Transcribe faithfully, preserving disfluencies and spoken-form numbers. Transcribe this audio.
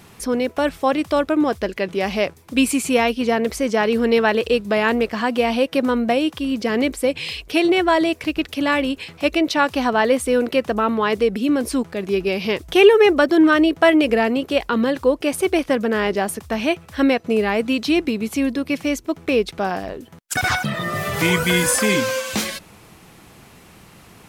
होने पर फौरी तौर पर मुअत्तल कर दिया है। बीसीसीआई की जानिब से जारी होने वाले एक बयान में कहा गया है कि मुंबई की जानिब से खेलने वाले क्रिकेट खिलाड़ी हिकिनशॉ के हवाले से उनके तमाम मुआहदे भी मनसूख कर दिए गए हैं। खेलों में बदउनवानी पर निगरानी के अमल को कैसे बेहतर बनाया जा सकता है, हमें अपनी राय दीजिए बीबीसी उर्दू के फेसबुक पेज पर। बीबीसी